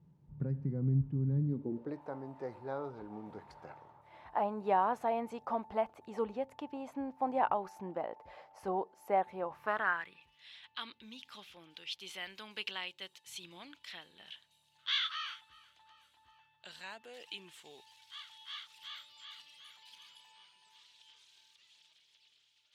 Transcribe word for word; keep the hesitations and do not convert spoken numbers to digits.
prácticamente un año completamente aislados del mundo externo. Ein Jahr seien sie komplett isoliert gewesen von der Außenwelt, so Sergio Ferrari. Am Mikrofon durch die Sendung begleitet Simon Keller. Rabe Info.